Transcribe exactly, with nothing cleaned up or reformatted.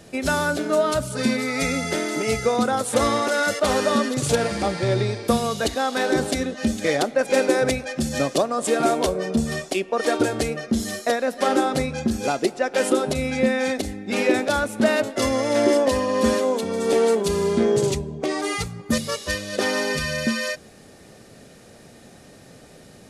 Caminando así, mi corazón, todo mi ser, angelito, déjame decir que antes que te vi no conocí el amor y por ti aprendí, eres para mí la dicha que soñé, llegaste tú.